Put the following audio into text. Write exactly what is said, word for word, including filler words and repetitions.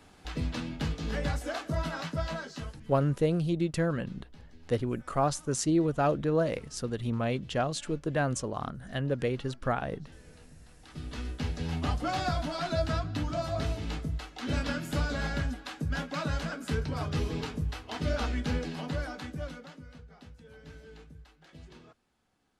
One thing he determined, that he would cross the sea without delay, so that he might joust with the dansellon and abate his pride.